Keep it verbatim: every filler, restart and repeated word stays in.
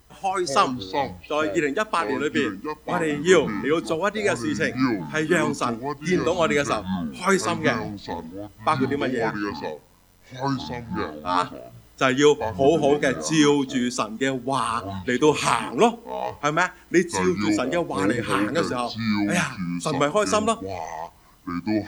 開心，在二零一八年裏邊，我哋要嚟到做一啲嘅事情，係讓神見到我哋嘅時候開心嘅，包括啲乜嘢啊？開心嘅啊，就係要好好嘅照住神嘅話嚟到行咯，係咪啊？你照住神嘅話嚟行嘅時候，哎呀，神咪開心咯。嚟到